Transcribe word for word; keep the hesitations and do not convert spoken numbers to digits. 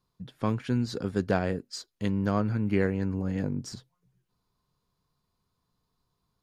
Functions of the Diets in non-Hungarian lands.